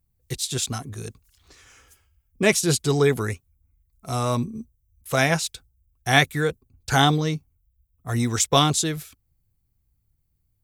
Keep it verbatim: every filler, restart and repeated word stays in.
It's just not good. Next is delivery. Um, fast, accurate, timely. Are you responsive?